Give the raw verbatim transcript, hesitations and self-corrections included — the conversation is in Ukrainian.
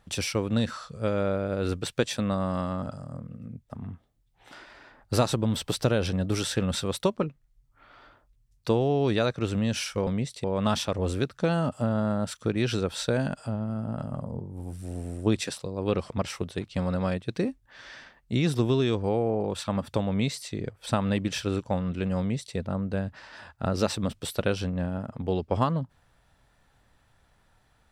чи що в них е, забезпечено там, засобами спостереження дуже сильно Севастополь, то я так розумію, що в місті наша розвідка, е, скоріш за все, е, вичислила, вирахувала маршрут, за яким вони мають іти, і зловили його саме в тому місці, в саме найбільш ризикованому для нього місці, там, де засобами спостереження було погано.